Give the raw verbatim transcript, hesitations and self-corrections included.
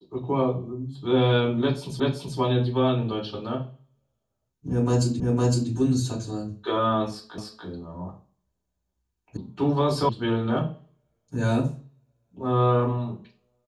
Guck mal, äh, letztens, letztens waren ja die Wahlen in Deutschland, ne? Wer meinst du, die- wer meinst du die Bundestagswahl? Ganz, ganz genau. Du warst ja auch wählen, ne? Ja. Ähm,